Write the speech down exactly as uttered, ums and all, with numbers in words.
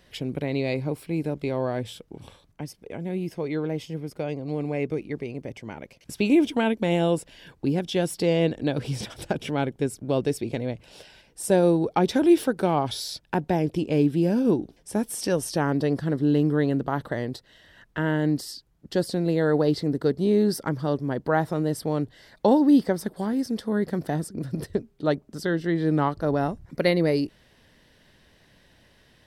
But anyway, hopefully they'll be all right. Ugh. I, I know you thought your relationship was going in one way, but you're being a bit dramatic. Speaking of dramatic males, we have Justin. No, he's not that dramatic this, well, this week anyway. So I totally forgot about the A V O. So that's still standing, kind of lingering in the background. And Justin and Leah are awaiting the good news. I'm holding my breath on this one. All week I was like, why isn't Tori confessing that like the surgery did not go well? But anyway,